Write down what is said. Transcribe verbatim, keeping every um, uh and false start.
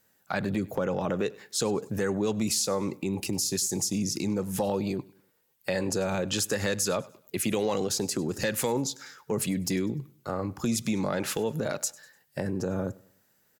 I had to do quite a lot of it. So there will be some inconsistencies in the volume. And uh, just a heads up, if you don't want to listen to it with headphones, or if you do, um, please be mindful of that. And uh,